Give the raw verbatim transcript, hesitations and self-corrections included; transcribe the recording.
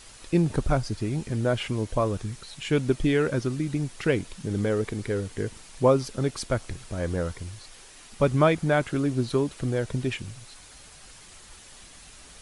Incapacity in national politics should appear as a leading trait in American character was unexpected by Americans, but might naturally result from their conditions.